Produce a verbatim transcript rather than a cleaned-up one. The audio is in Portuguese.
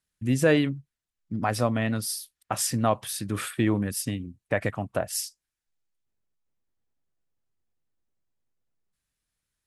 Diz aí mais ou menos a sinopse do filme, assim, o que é que acontece.